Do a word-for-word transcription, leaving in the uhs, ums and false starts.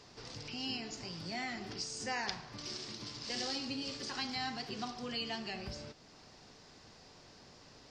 Pants. Ayan. Isa. Dalawa yung binili ko sa kanya, but ibang kulay lang, guys.